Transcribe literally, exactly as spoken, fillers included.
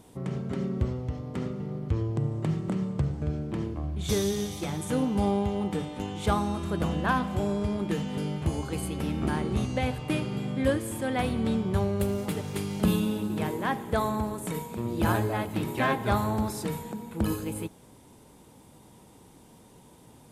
Je viens au monde, j'entre dans la ronde, pour essayer ma liberté, le soleil m'inonde. Il y a la danse, il y a la décadence, pour essayer